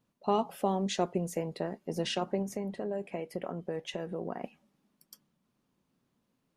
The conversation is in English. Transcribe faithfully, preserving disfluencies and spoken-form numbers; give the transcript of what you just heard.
Park Farm Shopping Centre is a shopping centre located on Birchover Way.